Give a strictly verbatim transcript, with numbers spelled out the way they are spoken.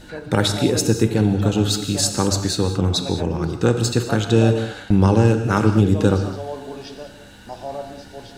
Pražský estetik Jan Mukařovský stal spisovatelem z povolání. To je prostě v každé malé národní literatuře.